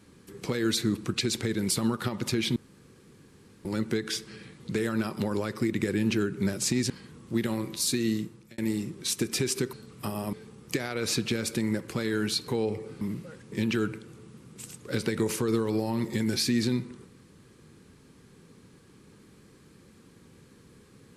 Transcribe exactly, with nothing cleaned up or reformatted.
Players who participate in summer competition, Olympics, they are not more likely to get injured in that season. We don't see any statistical um, data suggesting that players go um, injured as they go further along in the season.